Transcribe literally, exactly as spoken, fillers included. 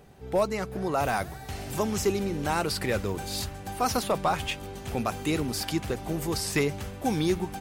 podem acumular água. Vamos eliminar os criadouros. Faça a sua parte. Combater o mosquito é com você, comigo